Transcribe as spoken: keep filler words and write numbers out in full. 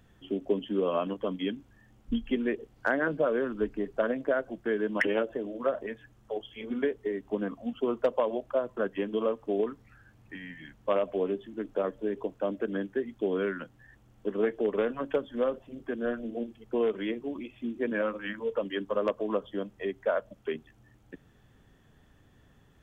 sus conciudadanos también, y que le hagan saber de que estar en Caacupé de manera segura es posible eh, con el uso del tapabocas, trayendo el alcohol eh, para poder desinfectarse constantemente y poder recorrer nuestra ciudad sin tener ningún tipo de riesgo y sin generar riesgo también para la población eh, caacupeña.